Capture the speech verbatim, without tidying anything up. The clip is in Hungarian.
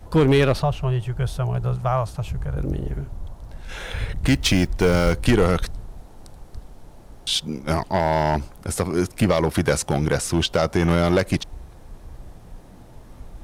Akkor miért azt hasonlítjuk össze majd a választások eredményével? Kicsit uh, kiröhögt a, ezt a kiváló Fidesz kongresszus, tehát én olyan lekicsit